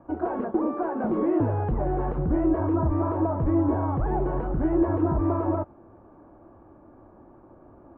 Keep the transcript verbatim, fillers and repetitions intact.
Kana kana vina vina mama vina vina mama